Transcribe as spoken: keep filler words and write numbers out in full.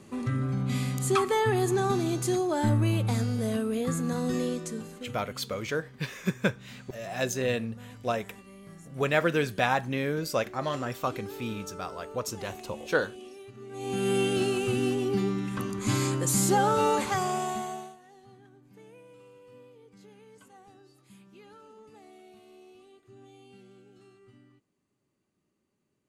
So there is no need to worry and there is no need to fear. About exposure. As in, like, whenever there's bad news, like, I'm on my fucking feeds about, like, what's the death toll? Sure. So happy, Jesus, you make me.